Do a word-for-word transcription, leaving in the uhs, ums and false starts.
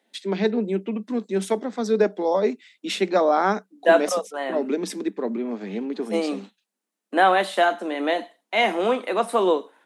sistema redondinho, tudo prontinho, só para fazer o deploy e chega lá, Dá começa problema. a problema em cima de problema, velho. É muito ruim Sim. isso. Não, é chato mesmo. É, é ruim, igual você falou,